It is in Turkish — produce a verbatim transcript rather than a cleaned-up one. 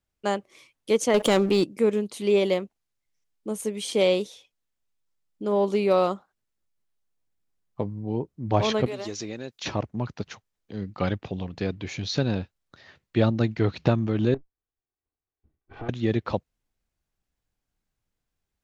Ben geçerken bir görüntüleyelim. Nasıl bir şey? Ne oluyor? Abi bu Ona başka bir göre. gezegene çarpmak da çok e, garip olur diye düşünsene. Bir anda gökten böyle her yeri